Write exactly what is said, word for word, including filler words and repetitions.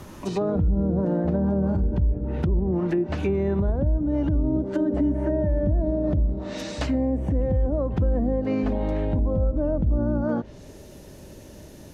बहाना ढूंढ के मैं मिलूं तुझसे, जैसे हो पहली वो दफा।